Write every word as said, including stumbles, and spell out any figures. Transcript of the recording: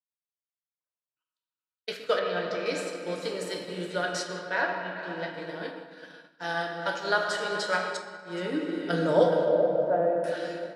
If you've got any ideas or things that you'd like to talk about, you can let me know. Um, I'd love to interact with you a lot. So